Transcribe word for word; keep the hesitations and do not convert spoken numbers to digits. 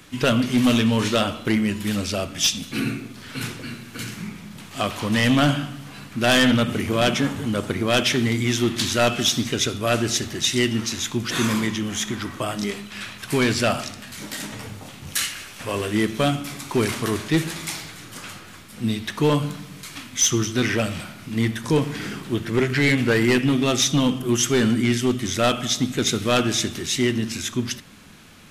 Pitam, ima li možda primjedbi na zapisnik? Ako nema, dajem na prihvaćanje, na prihvaćanje izvod zapisnika sa dvadesete sjednice Skupštine Međimurske županije. Tko je za? Hvala lijepa. Tko je protiv? Nitko. Suzdržan? Nitko. Utvrđujem da je jednoglasno usvojen izvod iz zapisnika sa dvadesete sjednice Skupštine